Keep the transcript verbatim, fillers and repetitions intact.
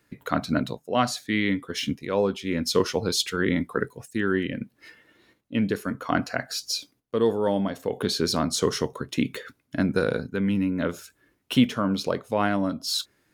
continental philosophy and Christian theology and social history and critical theory and in different contexts. But overall, my focus is on social critique and the, the meaning of key terms like violence,